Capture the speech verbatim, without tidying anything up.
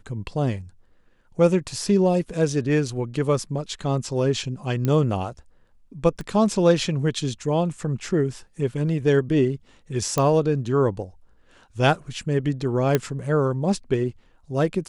complain. Whether to see life as it is will give us much consolation, I know not, but the consolation which is drawn from truth, if any there be, is solid and durable. That which may be derived from error must be, like its